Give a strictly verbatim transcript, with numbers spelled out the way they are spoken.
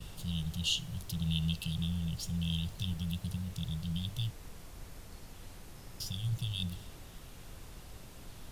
forint, és mit tudom én, mi kell, nem emlékszem, mi előtte, de gyakorlatilag utána dobálták. Szerintem egy